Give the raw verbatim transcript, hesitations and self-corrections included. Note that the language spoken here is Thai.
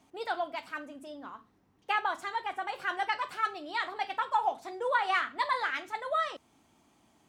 นี่ตกลงแกทำจริงๆเหรอแกบอกฉันว่าแกจะไม่ทำแล้วแกก็ทำอย่างนี้อ่ะทำไมแกต้องโกหกฉันด้วยอ่ะนั่นมันหลานฉันด้วย